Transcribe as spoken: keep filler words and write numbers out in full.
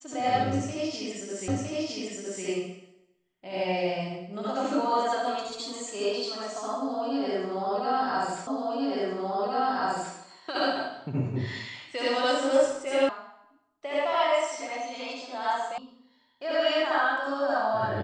considero um skatista, assim, um skatista, assim. É, nunca fui boa exatamente no skate, mas só no Only mesmo, no Only as, no Only mesmo, no Only as. Se eu fosse, se eu até parece que tivesse gente andar assim, eu ia estar lá toda hora.